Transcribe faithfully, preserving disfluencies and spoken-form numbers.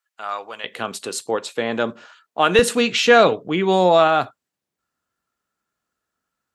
uh, when it comes to sports fandom. On this week's show, we will uh,